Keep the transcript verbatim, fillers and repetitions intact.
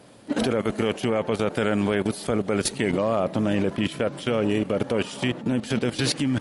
która wykroczyła poza teren województwa lubelskiego, a to najlepiej świadczy o jej wartości. No i przede wszystkim